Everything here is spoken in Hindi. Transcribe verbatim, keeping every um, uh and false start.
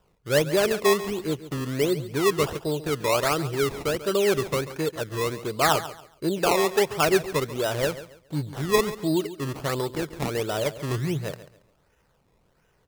वैज्ञानिकों की एक टीम ने दो दशकों के दौरान हुए सैकड़ों रिसर्च के अध्ययन के बाद इन दावों को खारिज कर दिया है कि जीवन फूड इंसानों के खाने लायक नहीं है।